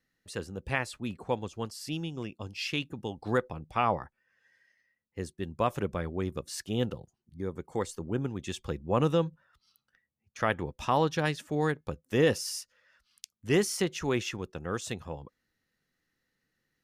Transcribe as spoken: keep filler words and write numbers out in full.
He says, in the past week, Cuomo's once seemingly unshakable grip on power has been buffeted by a wave of scandal. You have, of course, the women. We just played one of them. He tried to apologize for it, but this, this situation with the nursing home,